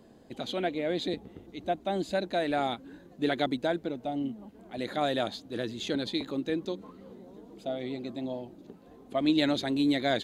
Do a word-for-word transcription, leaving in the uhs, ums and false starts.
Esta zona que a veces está tan cerca de la, de la capital, pero tan alejada de las, de las decisiones. Así que contento, sabes bien que tengo familia no sanguínea acá.